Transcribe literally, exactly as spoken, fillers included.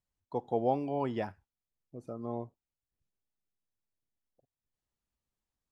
Cocobongo y ya. O sea, no.